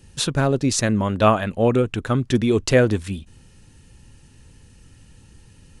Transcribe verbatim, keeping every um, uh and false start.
municipality sent mandat an order to come to the Hôtel de Ville.